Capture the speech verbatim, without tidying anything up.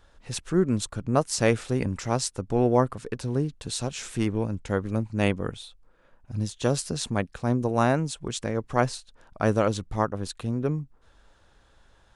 his prudence could not safely entrust the bulwark of Italy to such feeble and turbulent neighbors, and his justice might claim the lands which they oppressed, either as a part of his kingdom,